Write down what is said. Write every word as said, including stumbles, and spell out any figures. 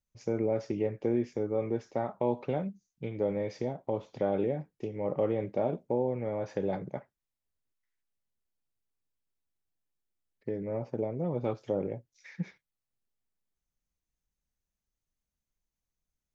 Entonces la siguiente dice, ¿dónde está Auckland? ¿Indonesia, Australia, Timor Oriental o Nueva Zelanda? ¿Qué es Nueva Zelanda o es Australia?